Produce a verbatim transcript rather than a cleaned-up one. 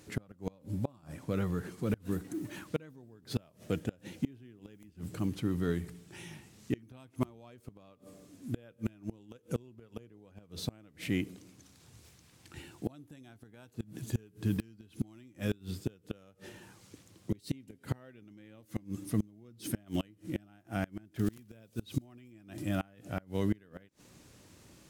try to go out and buy whatever whatever whatever works out. But uh, usually the ladies have come through very. You can talk to my wife about that, and then we'll a little bit later we'll have a sign-up sheet. One thing I forgot to to, to do this morning is that uh, received a card in the mail from from the Woods family, and I, I meant to read that this morning, and I, and I, I will read it right.